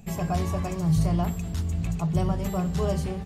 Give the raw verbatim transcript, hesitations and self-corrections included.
सकाळी सकाळी नाश्त्याला आपल्यामध्ये भरपूर असे